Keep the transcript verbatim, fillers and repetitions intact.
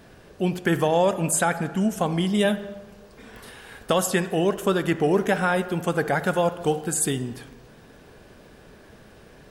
und bewahr und segne du Familien, dass sie ein Ort von der Geborgenheit und von der Gegenwart Gottes sind.